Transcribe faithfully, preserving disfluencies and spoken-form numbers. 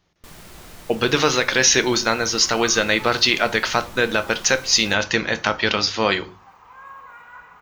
Obydwa zakresy uznane zostały za najbardziej adekwatne dla percepcji na tym etapie rozwoju.